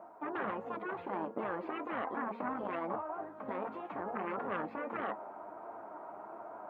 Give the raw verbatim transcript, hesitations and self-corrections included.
小马下装水秒杀价六十欧元，兰芝纯华秒杀价